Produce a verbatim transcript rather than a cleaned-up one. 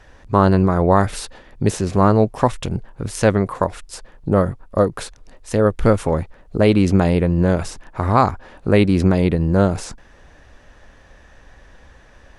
Mine and my wife's, Missus Lionel Crofton of Seven Crofts, no, Oaks, Sarah Purfoy, lady's maid and nurse, ha ha, lady's maid and nurse.